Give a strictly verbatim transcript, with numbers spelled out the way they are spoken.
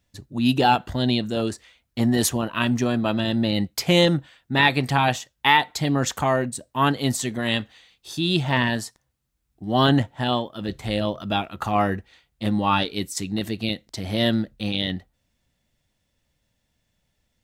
We got plenty of those in this one. I'm joined by my man Tim McIntosh at Timmers Cards on Instagram. He has one hell of a tale about a card and why it's significant to him and